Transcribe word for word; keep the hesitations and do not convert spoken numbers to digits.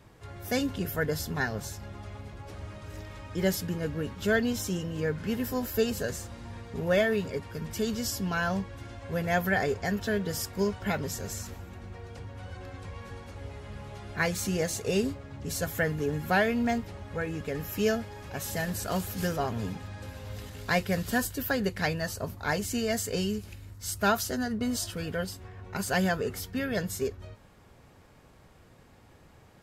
Thank you for the smiles. It has been a great journey seeing your beautiful faces wearing a contagious smile whenever I enter the school premises. I C S A is a friendly environment where you can feel a sense of belonging. I can testify the kindness of I C S A staffs and administrators as I have experienced it.